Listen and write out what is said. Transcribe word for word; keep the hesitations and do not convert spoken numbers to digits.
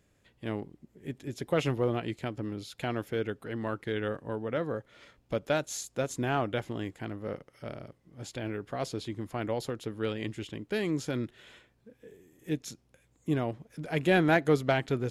you know, it, it's a question of whether or not you count them as counterfeit or gray market or, or whatever. But that's that's now definitely kind of a, a a standard process. You can find all sorts of really interesting things, and it's, you know, again, that goes back to this